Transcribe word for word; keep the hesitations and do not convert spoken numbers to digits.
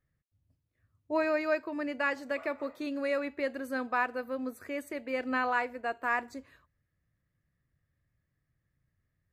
Oi, oi, oi, comunidade, daqui a pouquinho eu e Pedro Zambarda vamos receber na live da tarde